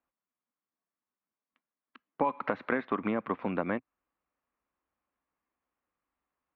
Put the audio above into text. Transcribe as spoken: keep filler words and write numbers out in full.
Poc després dormia profundament